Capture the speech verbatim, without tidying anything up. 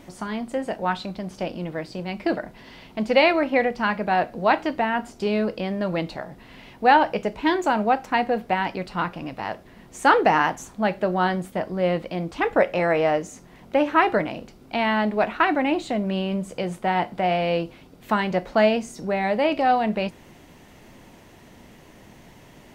Sciences at Washington State University, Vancouver. And today we're here to talk about what do bats do in the winter. Well, it depends on what type of bat you're talking about. Some bats, like the ones that live in temperate areas, they hibernate. And what hibernation means is that they find a place where they go and basically